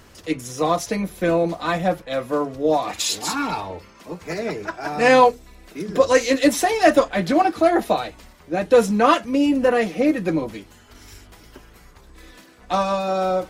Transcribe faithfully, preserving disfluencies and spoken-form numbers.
exhausting film I have ever watched. Wow. Okay. Um, now, Jesus. but like in, in saying that though, I do want to clarify that does not mean that I hated the movie. Uh,